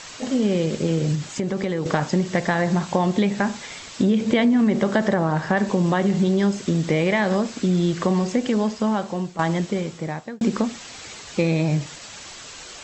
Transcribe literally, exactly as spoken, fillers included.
Que, eh, siento que la educación está cada vez más compleja y este año me toca trabajar con varios niños integrados y como sé que vos sos acompañante terapéutico, eh,